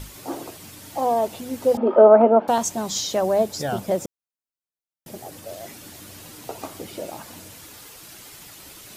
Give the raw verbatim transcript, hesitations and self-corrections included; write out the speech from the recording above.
Uh, can you give the overhead real fast and I'll show it, just yeah. because it's up there. Push it off.